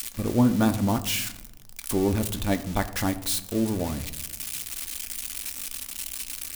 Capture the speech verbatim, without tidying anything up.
But it won't matter much, for we'll have to take backtracks all the way.